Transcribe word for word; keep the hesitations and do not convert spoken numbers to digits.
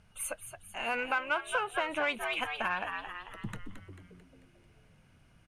And I'm not sure if androids get that.